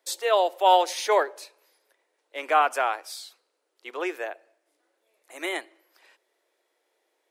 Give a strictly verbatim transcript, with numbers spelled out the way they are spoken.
still falls short in God's eyes. Do you believe that? Amen.